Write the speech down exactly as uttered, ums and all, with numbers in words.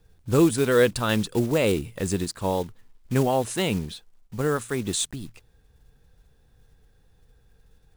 Those that are at times away, as it is called, know all things, but are afraid to speak.